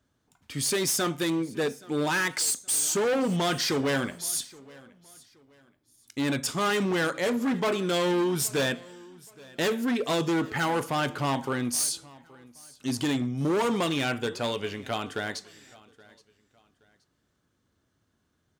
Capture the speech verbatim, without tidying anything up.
to say something that lacks so much awareness in a time where everybody knows that every other Power Five conference is getting more money out of their television contracts.